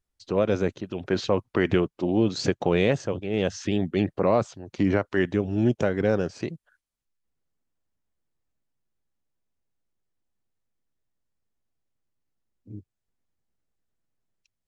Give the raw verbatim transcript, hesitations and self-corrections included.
histórias aqui de um pessoal que perdeu tudo. Você conhece alguém assim, bem próximo, que já perdeu muita grana assim?